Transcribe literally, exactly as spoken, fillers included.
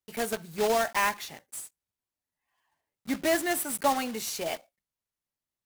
because of your actions. Your business is going to shit.